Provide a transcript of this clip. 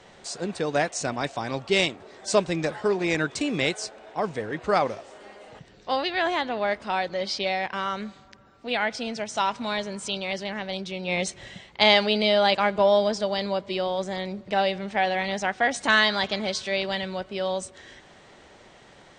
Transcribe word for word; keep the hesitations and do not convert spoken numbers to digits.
until that semifinal game, something that Hurley and her teammates are very proud of. Well, we really had to work hard this year. Um, we, our teams were sophomores and seniors. We don't have any juniors. And we knew, like, our goal was to win WPIALs and go even further. And it was our first time, like, in history winning WPIALs.